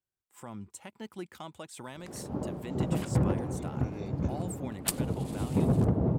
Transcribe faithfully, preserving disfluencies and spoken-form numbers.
From technically complex ceramics to vintage-inspired style, all for an incredible value.